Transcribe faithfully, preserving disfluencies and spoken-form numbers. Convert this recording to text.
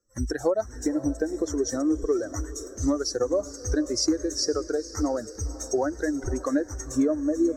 En tres horas tienes un técnico solucionando el problema. nueve cero dos, tres siete cero tres nueve cero o entra en riconet guion medio